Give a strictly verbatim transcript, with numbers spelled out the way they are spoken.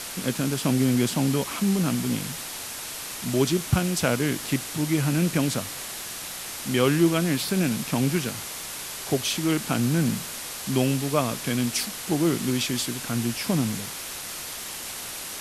애타한테 섬기는 게 성도 한 분 한 분이 모집한 자를 기쁘게 하는 병사, 면류관을 쓰는 경주자, 곡식을 받는 농부가 되는 축복을 누리실 수 있게 간절히 축원합니다.